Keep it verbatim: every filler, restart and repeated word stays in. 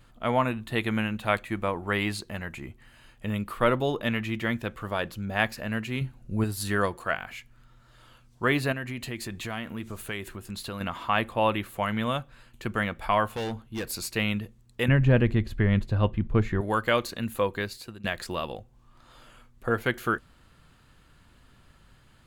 I wanted to take a minute and talk to you about Raze Energy, an incredible energy drink that provides max energy with zero crash. Raze Energy takes a giant leap of faith with instilling a high-quality formula to bring a powerful, yet sustained, energetic experience to help you push your workouts and focus to the next level. Perfect for